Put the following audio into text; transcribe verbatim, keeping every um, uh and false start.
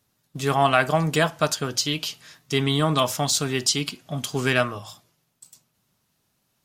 Durant la Grande Guerre patriotique, des millions d'enfants soviétiques ont trouvé la mort.